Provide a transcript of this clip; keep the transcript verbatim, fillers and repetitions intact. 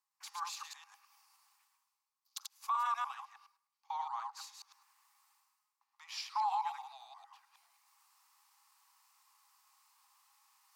Proceed. Finally, Paul writes, be strong in the Lord